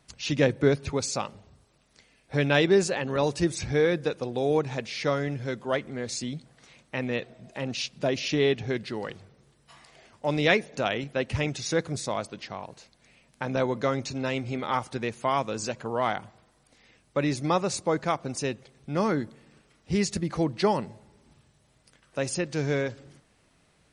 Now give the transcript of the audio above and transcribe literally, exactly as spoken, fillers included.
she gave birth to a son. Her neighbors and relatives heard that the Lord had shown her great mercy, and that and sh- they shared her joy. On the eighth day, they came to circumcise the child, and they were going to name him after their father, Zechariah. But his mother spoke up and said, "No, he is to be called John." They said to her,